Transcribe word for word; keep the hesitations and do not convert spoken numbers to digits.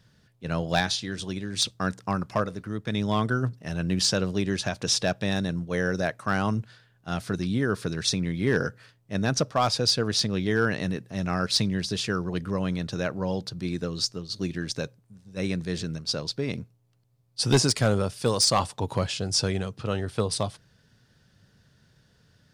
you know, last year's leaders aren't aren't a part of the group any longer, and a new set of leaders have to step in and wear that crown uh, for the year, for their senior year. And that's a process every single year, and it, and our seniors this year are really growing into that role to be those those leaders that they envision themselves being. So this is kind of a philosophical question. So, you know, put on your philosophical